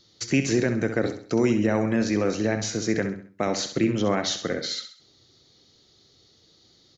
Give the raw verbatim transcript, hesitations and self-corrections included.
Els vestits eren de cartó i llaunes i les llances eren pals prims o aspres.